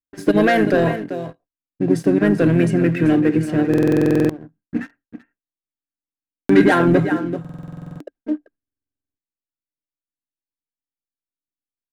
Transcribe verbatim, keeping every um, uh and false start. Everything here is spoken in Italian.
In questo momento, in questo momento non mi sembri più una bellissima persona. Invidiando.